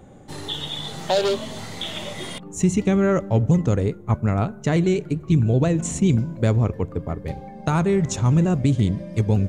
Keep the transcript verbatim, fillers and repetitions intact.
CC ক্যামেরার অভ্যন্তরে আপনারা চাইলে একটি মোবাইল সিম ব্যবহার করতে পারবেন। তারের ঝামেলাবিহীন এবং